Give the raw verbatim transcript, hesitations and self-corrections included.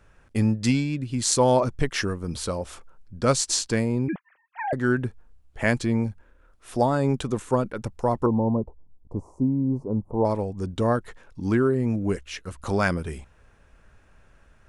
Indeed, he saw a picture of himself, dust-stained, haggard, panting, flying to the front at the proper moment to seize and throttle the dark, leering witch of calamity.